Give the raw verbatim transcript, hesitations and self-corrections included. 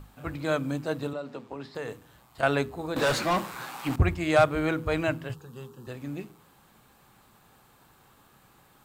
ఇప్పటికే మిగతా జిల్లాలతో పోలిస్తే చాలా ఎక్కువగా చేస్తున్నాం. ఇప్పటికీ యాభై వేల పైన టెస్టులు చేయడం జరిగింది.